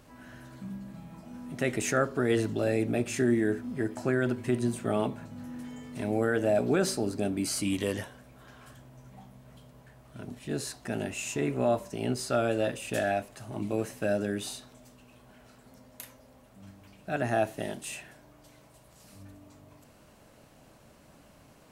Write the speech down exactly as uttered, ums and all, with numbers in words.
You take a sharp razor blade, make sure you're, you're clear of the pigeon's rump, and where that whistle is going to be seated, I'm just going to shave off the inside of that shaft on both feathers, about a half inch.